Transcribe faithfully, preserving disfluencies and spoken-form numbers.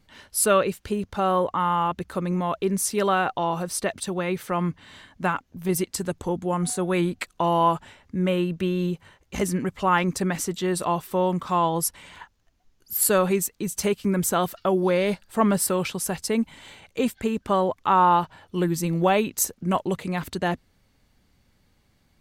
So if people are becoming more insular or have stepped away from that visit to the pub once a week, or maybe isn't replying to messages or phone calls, so he's, he's taking themselves away from a social setting. If people are losing weight, not looking after their